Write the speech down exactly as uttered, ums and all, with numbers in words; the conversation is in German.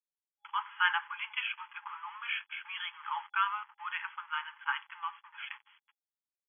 Trotz seiner politisch und ökonomisch schwierigen Aufgabe wurde er von seinen Zeitgenossen geschätzt.